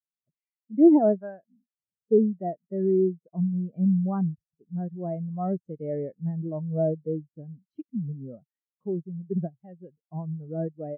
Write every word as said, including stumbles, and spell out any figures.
I do, however, see that there is on the M one motorway in the Morisset area at Mandalong Road, there's um, chicken manure causing a bit of a hazard on the roadway